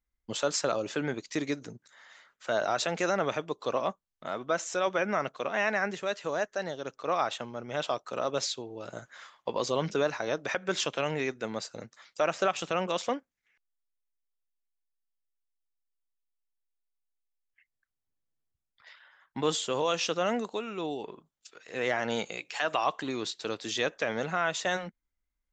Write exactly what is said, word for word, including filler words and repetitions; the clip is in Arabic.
المسلسل او الفيلم بكتير جدا. فعشان كده انا بحب القراءة. بس لو بعدنا عن القراءة يعني عندي شوية هوايات تانية غير القراءة عشان ما ارميهاش على القراءة بس و- وابقى ظلمت باقي الحاجات. بحب الشطرنج جدا مثلا. تعرف تلعب شطرنج اصلا؟ بص، هو الشطرنج كله يعني جهاد عقلي واستراتيجيات تعملها عشان